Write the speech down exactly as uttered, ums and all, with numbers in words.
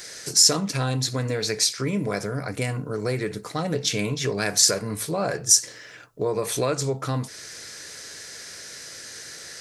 Sometimes when there's extreme weather, again, related to climate change, you'll have sudden floods. Well, the floods will come